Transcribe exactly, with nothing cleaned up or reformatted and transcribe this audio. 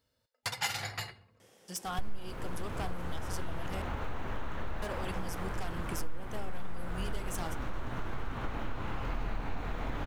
हिंदुस्तान में एक कमज़ोर कानून नाफिज़ुल अमल है और एक मजबूत कानून की ज़रूरत है और हमें उम्मीद है कि साथ